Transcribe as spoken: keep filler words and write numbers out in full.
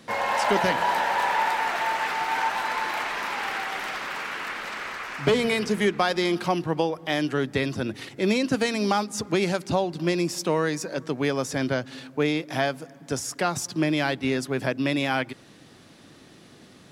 It's a good thing. Being interviewed by the incomparable Andrew Denton. In the intervening months, we have told many stories at the Wheeler Centre. We have discussed many ideas. We've had many arguments.